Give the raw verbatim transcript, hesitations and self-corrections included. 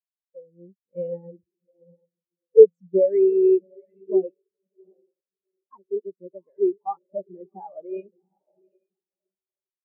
things, and it's very, like, I think it's like a very toxic mentality.